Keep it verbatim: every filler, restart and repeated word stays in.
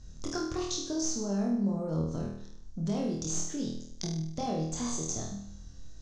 The Comprachicos were, moreover, very discreet and very taciturn.